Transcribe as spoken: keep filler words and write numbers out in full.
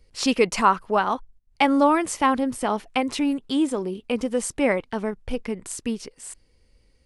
She could talk well, and Lawrence found himself entering easily into the spirit of her piquant speeches.